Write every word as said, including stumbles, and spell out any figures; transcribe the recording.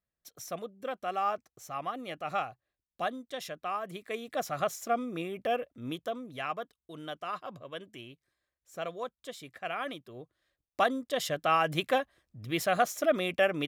समुद्रतलात् सामान्यतः पञ्चशताधिकैकसहस्रं मीटर् मितं यावत् उन्नताः भवन्ति, सर्वोच्चशिखराणि तु पञ्चशताधिकद्विसहस्रमीटर् मितानि भवन्ति।